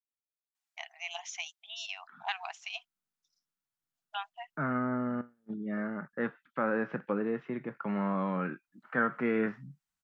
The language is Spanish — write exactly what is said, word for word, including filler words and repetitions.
del aceitillo, algo así. Entonces, Ah, ya. Es, pa- se podría decir que es como, creo que es